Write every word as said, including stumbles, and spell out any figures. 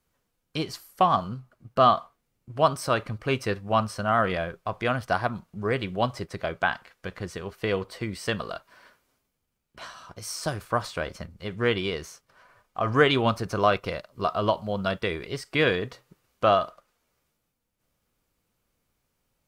it's fun, but once I completed one scenario, I'll be honest, I haven't really wanted to go back because it will feel too similar. It's so frustrating. It really is. I really wanted to like it a lot more than I do. It's good, but